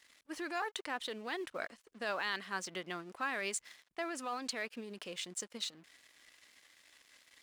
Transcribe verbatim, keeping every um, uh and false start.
With regard to Captain Wentworth, though Anne hazarded no inquiries, there was voluntary communication sufficient.